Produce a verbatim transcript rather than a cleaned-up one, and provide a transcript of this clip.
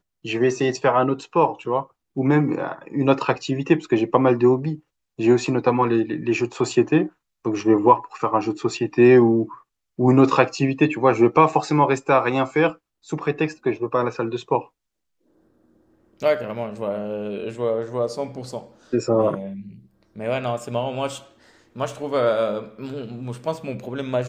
je vais essayer de faire un autre sport, tu vois, ou même euh, une autre activité, parce que j'ai pas mal de hobbies. J'ai aussi notamment les, les, les jeux de société, donc je vais voir pour faire un jeu de société ou, ou une autre activité, tu vois. Je vais pas forcément rester à rien faire sous prétexte que je veux pas à la salle de sport. Ouais, carrément, je vois, euh, je vois, je vois à cent pour cent. C'est Mais, ça. euh, mais ouais, non, c'est marrant. Moi, je, moi, je trouve, euh, mon- mon- je pense que mon problème majeur,